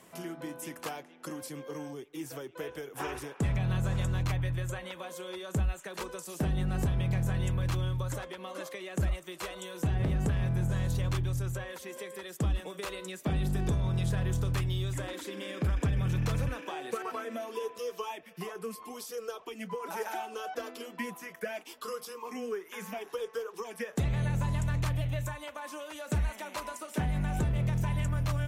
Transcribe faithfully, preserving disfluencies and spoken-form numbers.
Любит тик-так, крутим рулы из вайпепер вроде. Века на заднем накапит вяза, не вожу ее за нас, как будто Сусани. Носами, как за ним мы дуем в ватсапе. Малышка, я занят, ведь я не юзаю. Я знаю, ты знаешь, я выбился заешь из тех терек спален. Уверен, не спалишь, ты думал, не шаришь, что ты не юзаешь. Имею пропаль, может тоже напалишь. Поймал летний вайп, еду с пуси на паниборде. Она так любит тик-так, крутим рулы из вайпепер вроде. Века на заднем накапит вяза, не вожу ее за нас, как будто Сусани. Носами, как за ним мы дуем